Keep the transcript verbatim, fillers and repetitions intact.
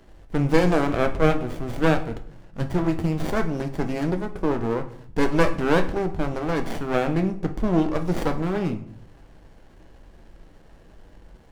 From then on our progress was rapid, until we came suddenly to the end of a corridor that led directly upon the ledge surrounding the pool of the submarine.